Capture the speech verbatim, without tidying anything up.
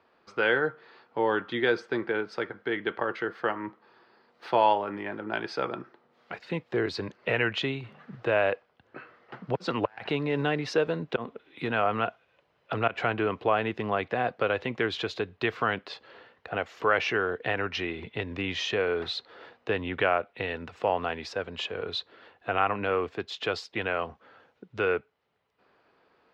there, or do you guys think that it's like a big departure from Fall and the end of ninety-seven? I think there's an energy that wasn't lacking in ninety-seven. Don't you know? I'm not. I'm not trying to imply anything like that, but I think there's just a different kind of fresher energy in these shows than you got in the Fall ninety-seven shows. And I don't know if it's just, you know, the